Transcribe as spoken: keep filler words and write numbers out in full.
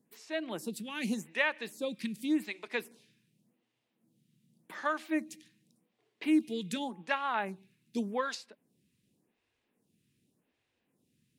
sinless. It's why his death is so confusing, because perfect people don't die the worst